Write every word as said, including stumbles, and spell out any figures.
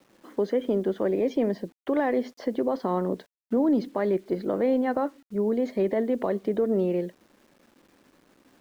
Rahvusesindus oli esimesed tuleristsed juba saanud. Juunis palliti Sloveeniaga, juulis heideldi Balti turniiril.